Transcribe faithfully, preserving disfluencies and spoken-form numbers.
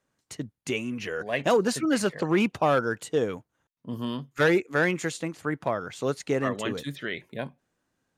to Danger. Lights oh, this one danger. is a three-parter too. Mm-hmm. Very, very interesting three-parter. So let's get Part into one, it. One, two, three. Yep.